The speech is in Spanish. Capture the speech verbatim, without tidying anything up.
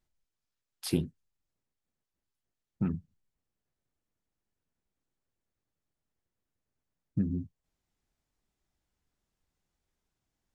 Sí. Mm, ujú.